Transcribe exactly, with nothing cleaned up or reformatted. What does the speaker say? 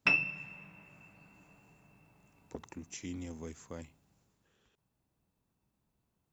подключение вай фай